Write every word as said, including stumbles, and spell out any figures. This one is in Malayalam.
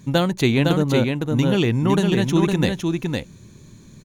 എന്താണ് ചെയ്യേണ്ടതെന്ന് നിങ്ങൾ എന്നോട് എന്തിനാ ചോദിക്കുന്നേ ചോദിക്കുന്നേ